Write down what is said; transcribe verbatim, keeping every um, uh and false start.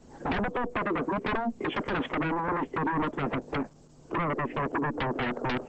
Legutóbb pedig az ipari és a kereskedelmi minisztériumot vezette. Tüntetésre Tibet Tájtnak.